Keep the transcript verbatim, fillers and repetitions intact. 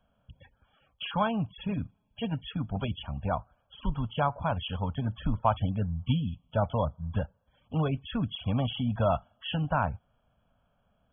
Trying to 这个 to 不被强调，速度加快的时候，这个 to 发成一个 d， 叫做 d， 因为 to 前面是一个声带。